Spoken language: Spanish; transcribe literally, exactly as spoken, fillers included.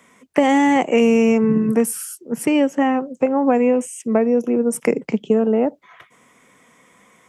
Ta em, des sí, o sea, tengo varios varios libros que que quiero leer.